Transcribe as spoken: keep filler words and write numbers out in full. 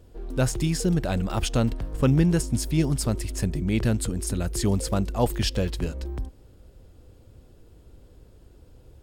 dass diese mit einem Abstand von mindestens vierundzwanzig Zentimetern zur Installationswand aufgestellt wird.